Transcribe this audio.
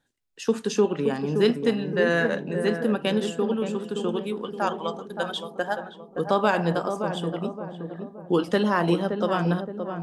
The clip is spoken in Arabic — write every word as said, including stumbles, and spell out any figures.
شفت شغلي يعني نزلت ال... نزلت مكان الشغل وشفت شغلي وقلت على الغلطات اللي انا شفتها بطبع ان ده اصلا شغلي، وقلت لها عليها بطبع انها